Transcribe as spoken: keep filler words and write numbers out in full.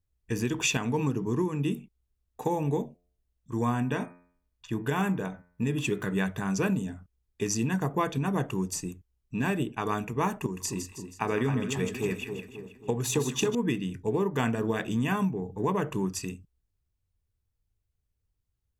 ezirikushangwa omuri Burundi, Congo, Rwanda, Uganda n'ebicweka bya Tanzania eziine akakwate n'Abatutsi nari abantu batutsi abari omu bicweka ebyo. Obusyo bukye bubiri obw'oruganda rwa Inyambo obw'Abatutsi